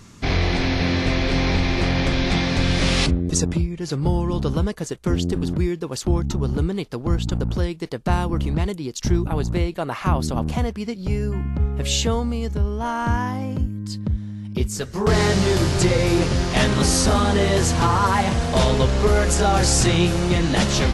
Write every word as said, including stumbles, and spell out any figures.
Disappeared as a moral dilemma, cause at first it was weird, though I swore to eliminate the worst of the plague that devoured humanity. It's true, I was vague on the how, so how can it be that you have shown me the light? It's a brand new day, and the sun is high. All the birds are singing that you're